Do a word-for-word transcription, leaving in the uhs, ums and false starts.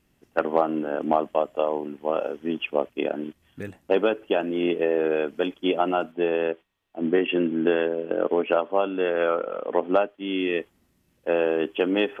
سروان مالباتا والفينش واقي يعني طيبت يعني بلكي أنا أمبيجن روجافال رهلاتي جميف